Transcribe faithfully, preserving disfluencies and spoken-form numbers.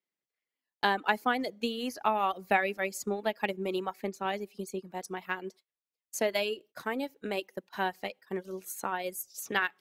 Um, I find that these are very, very small. They're kind of mini muffin size, if you can see compared to my hand. So they kind of make the perfect kind of little sized snack